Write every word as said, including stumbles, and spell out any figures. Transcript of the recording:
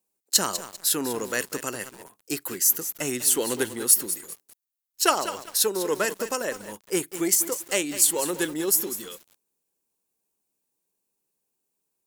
Ciao, sono Roberto Palermo e questo è il suono del mio studio. Ciao, sono Roberto Palermo e questo è il suono del mio studio.